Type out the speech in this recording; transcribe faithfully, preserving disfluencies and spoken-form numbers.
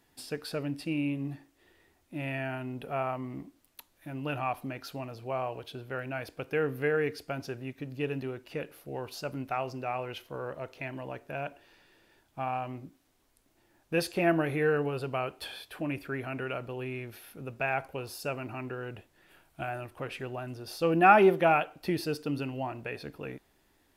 six seventeen, and um, and Linhof makes one as well, which is very nice, but they're very expensive. You could get into a kit for seven thousand dollars for a camera like that. Um, this camera here was about twenty-three hundred dollars, I believe. The back was seven hundred dollars, and of course your lenses. So now you've got two systems in one, basically.